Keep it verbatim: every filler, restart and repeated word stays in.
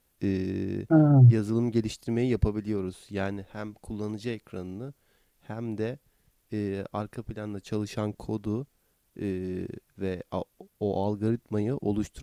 e, Ha, yazılım geliştirmeyi yapabiliyoruz. Yani hem kullanıcı ekranını hem de e, arka planda çalışan kodu e, ve a- o algoritmayı oluştur